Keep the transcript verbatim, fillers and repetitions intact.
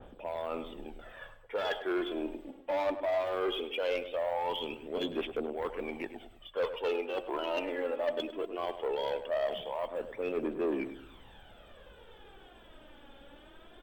ponds and tractors and bonfires and chainsaws, and we've just been working and getting stuff cleaned up around here that I've been putting off for a long time, so I've had plenty to do.